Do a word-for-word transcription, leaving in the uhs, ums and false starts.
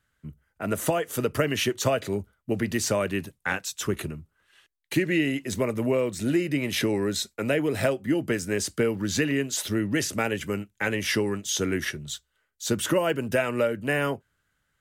and the fight for the Premiership title will be decided at Twickenham. Q B E is one of the world's leading insurers, and they will help your business build resilience through risk management and insurance solutions. Subscribe and download now.